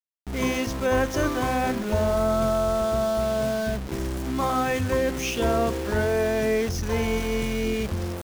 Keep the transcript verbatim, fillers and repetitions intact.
is better than life. My lips shall praise thee,